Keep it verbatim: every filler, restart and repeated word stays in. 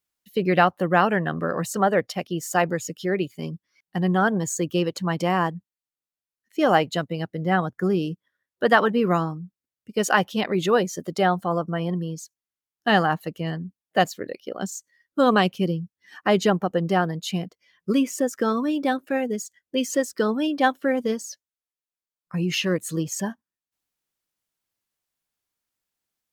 figured out the router number or some other techie cybersecurity thing and anonymously gave it to my dad. I feel like jumping up and down with glee, but that would be wrong, because I can't rejoice at the downfall of my enemies. I laugh again. That's ridiculous. Who am I kidding? I jump up and down and chant, Lisa's going down for this. Lisa's going down for this. Are you sure it's Lisa?